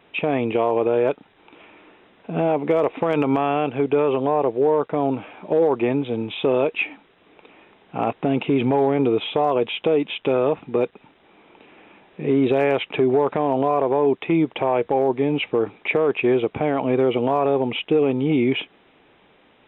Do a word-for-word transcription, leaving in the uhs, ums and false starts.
change all of that. Uh, I've got a friend of mine who does a lot of work on organs and such. I think he's more into the solid state stuff, but he's asked to work on a lot of old tube type organs for churches. Apparently there's a lot of them still in use.